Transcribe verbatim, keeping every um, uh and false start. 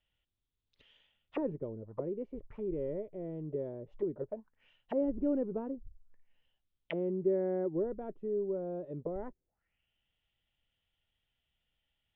How's it going, everybody? This is Peter and uh, Stewie Griffin. Hey, how's it going, everybody? And uh, we're about to uh, embark